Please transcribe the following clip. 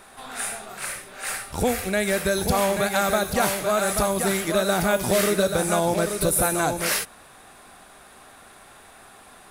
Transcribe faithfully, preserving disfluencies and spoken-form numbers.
خونه دل تا به ابد گهواره تا زیر لحد خورده به نام تو سند.